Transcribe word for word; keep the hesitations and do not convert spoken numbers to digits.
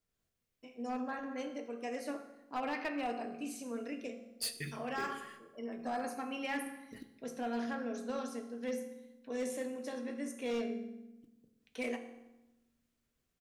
Normalmente, porque adesso ahora ha cambiado tantísimo, Enrique. Sí. Ahora en todas las familias pues trabajan los dos, entonces puede ser muchas veces que, que la